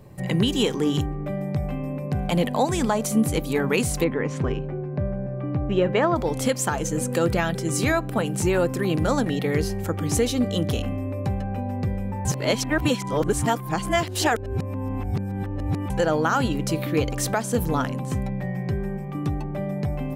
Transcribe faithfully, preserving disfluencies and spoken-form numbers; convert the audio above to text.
immediately, and it only lightens if you erase vigorously. The available tip sizes go down to zero point zero three millimeters for precision inking. That allow you to create expressive lines.